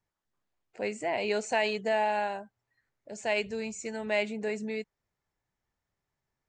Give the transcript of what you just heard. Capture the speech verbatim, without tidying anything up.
Pois é, e eu saí da, eu saí do ensino médio em dois mil.